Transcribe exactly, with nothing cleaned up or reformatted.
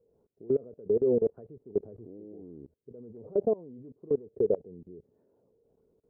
올라갔다 내려온 거 다시 쓰고 다시 쓰고, 그 다음에 좀 화성 이주 프로젝트라든지